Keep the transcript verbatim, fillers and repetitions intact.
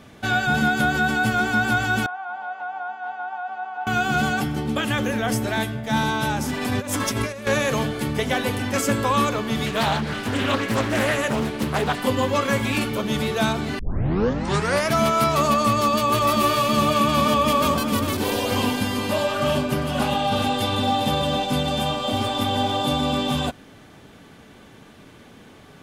Van a abrir las trancas de su chiquero, que ya le quite ese toro, mi vida. Y lo bicotero, ahí va como borreguito, mi vida. Torero, toro, toro, toro.